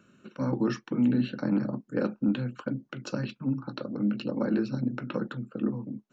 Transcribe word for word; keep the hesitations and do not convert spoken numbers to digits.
War ursprünglich eine abwertende Fremdbezeichnung, hat aber mittlerweile seine Bedeutung verloren.